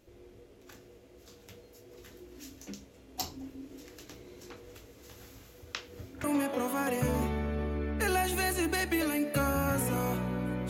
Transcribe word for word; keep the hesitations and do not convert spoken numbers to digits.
Não me provarei. Ele às vezes bebe lá em casa.